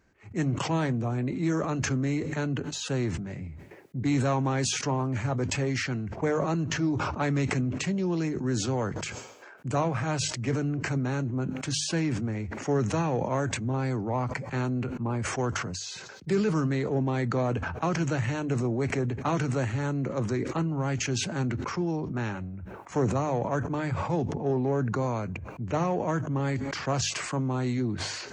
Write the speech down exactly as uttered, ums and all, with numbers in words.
Incline thine ear unto me, and save me. Be thou my strong habitation, whereunto I may continually resort. Thou hast given commandment to save me, for thou art my rock and my fortress. Deliver me, O my God, out of the hand of the wicked, out of the hand of the unrighteous and cruel man. For thou art my hope, O Lord God. Thou art my trust from my youth.